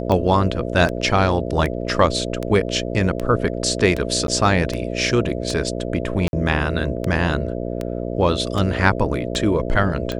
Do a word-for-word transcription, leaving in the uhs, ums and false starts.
a want of that childlike trust which, in a perfect state of society, should exist between man and man, was unhappily too apparent.